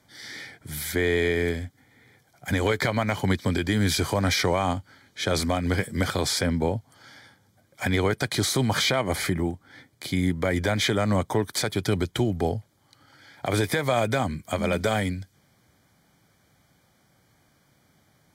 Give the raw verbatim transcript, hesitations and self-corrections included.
ואני רואה כמה אנחנו מתמודדים עם זיכרון השואה, שהזמן מחרסם בו. אני רואה את הכרסום עכשיו אפילו, כי בעידן שלנו הכל קצת יותר בטורבו, אבל זה טבע האדם, אבל עדיין